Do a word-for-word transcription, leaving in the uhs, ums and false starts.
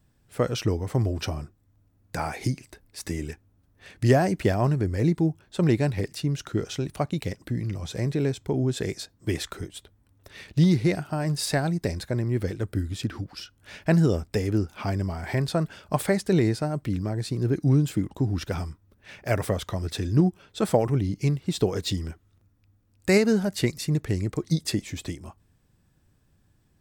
før jeg slukker for motoren. Der er helt stille. Vi er i bjergene ved Malibu, som ligger en halv times kørsel fra gigantbyen Los Angeles på U S A's vestkyst. Lige her har en særlig dansker nemlig valgt at bygge sit hus. Han hedder David Heinemeier Hansson, og faste læsere af Bilmagasinet vil uden tvivl kunne huske ham. Er du først kommet til nu, så får du lige en historietime. David har tjent sine penge på I T-systemer.